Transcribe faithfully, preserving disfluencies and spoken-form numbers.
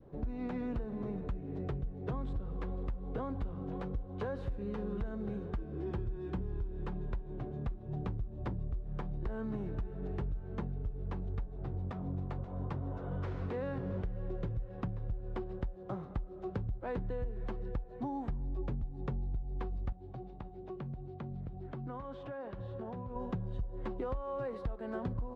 No stress, no rules. You're always talking, I'm cool.